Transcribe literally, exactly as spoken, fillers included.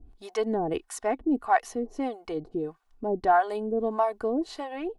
You did not expect me quite so soon, did you, my darling little Margot, chérie?